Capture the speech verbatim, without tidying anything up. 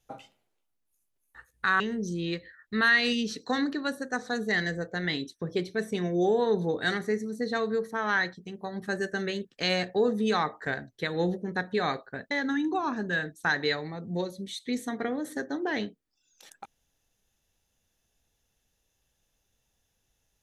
Ah, entendi. Mas como que você está fazendo exatamente? Porque, tipo assim, o ovo, eu não sei se você já ouviu falar que tem como fazer também é, ovioca, que é o ovo com tapioca. É, não engorda, sabe? É uma boa substituição para você também.